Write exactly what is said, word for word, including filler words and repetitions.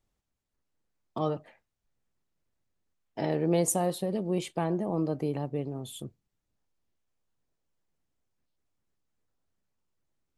Olur. E, Rümeysa'ya söyle, bu iş bende, onda değil, haberin olsun.